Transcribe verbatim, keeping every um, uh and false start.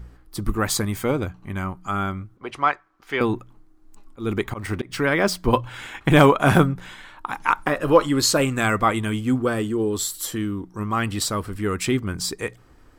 to progress any further, you know, um, which might feel a little bit contradictory, I guess, but, you know, um, I, I, what you were saying there about, you know, you wear yours to remind yourself of your achievements, it,